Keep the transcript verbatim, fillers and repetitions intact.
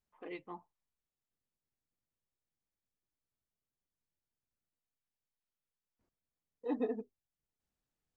Ça dépend.